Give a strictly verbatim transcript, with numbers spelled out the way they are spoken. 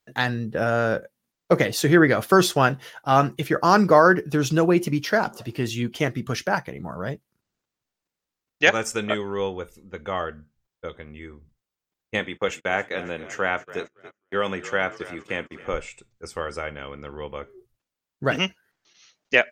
and uh, okay, so here we go. First one. Um, if you're on guard, there's no way to be trapped because you can't be pushed back anymore, right? Yeah, well, that's the new rule with the guard token. You can't be pushed back, and then trapped. If, you're only trapped if you can't be pushed, as far as I know, in the rulebook. Right. Mm-hmm. Yeah.